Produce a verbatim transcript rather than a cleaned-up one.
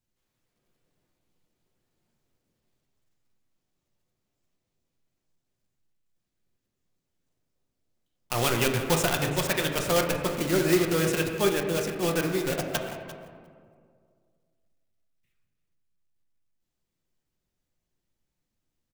Ah, bueno, yo a mi esposa, a mi esposa que me empezó a ver después que yo le digo, te voy a hacer spoiler, te voy a decir cómo termina.